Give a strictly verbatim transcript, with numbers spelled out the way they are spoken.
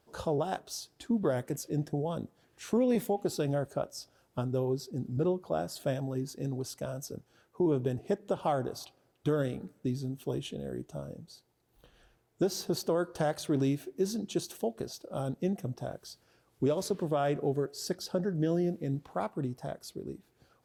collapse two brackets into one, truly focusing our cuts on those in middle-class families in Wisconsin who have been hit the hardest during these inflationary times. This historic tax relief isn't just focused on income tax. We also provide over six hundred million dollars in property tax relief,